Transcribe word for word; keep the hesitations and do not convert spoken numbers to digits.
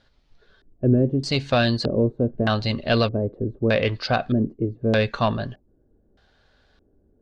Emergency phones are also found in elevators where entrapment is very common.